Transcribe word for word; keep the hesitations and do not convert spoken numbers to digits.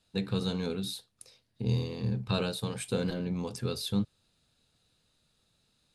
de kazanıyoruz. Ee, para sonuçta önemli bir motivasyon.